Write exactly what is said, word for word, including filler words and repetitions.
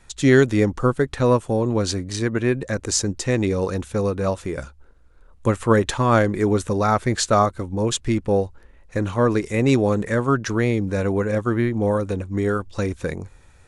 Last year, the imperfect telephone was exhibited at the Centennial in Philadelphia, but for a time it was the laughingstock of most people, and hardly anyone ever dreamed that it would ever be more than a mere plaything.